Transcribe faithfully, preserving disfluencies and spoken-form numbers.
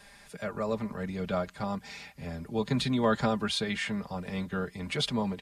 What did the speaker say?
at relevant radio dot com, and we'll continue our conversation on anger in just a moment.